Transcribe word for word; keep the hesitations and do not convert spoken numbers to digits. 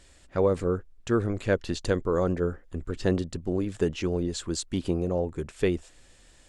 However, Durham kept his temper under and pretended to believe that Julius was speaking in all good faith.